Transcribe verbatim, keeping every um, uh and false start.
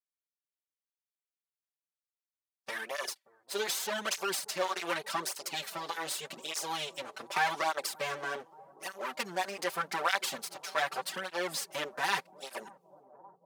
There it is. So there's so much versatility when it comes to take folders. You can easily, you know, compile them, expand them, and work in many different directions to track alternatives and back even.